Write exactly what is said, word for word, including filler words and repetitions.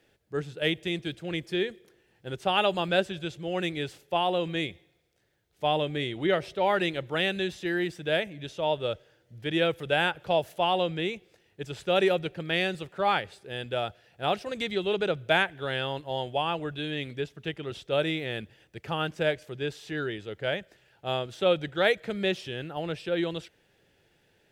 verses eighteen through twenty-two. And the title of my message this morning is Follow Me. Follow Me. We are starting a brand new series today. You just saw the video for that called Follow Me. It's a study of the commands of Christ. And, uh, and I just want to give you a little bit of background on why we're doing this particular study and the context for this series, okay? Um, so the Great Commission, I want to show you on the screen.